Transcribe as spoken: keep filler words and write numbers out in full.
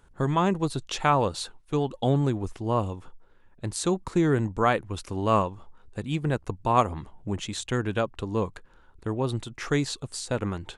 Her mind was a chalice filled only with love, and so clear and bright was the love that even at the bottom, when she stirred it up to look, there wasn't a trace of sediment.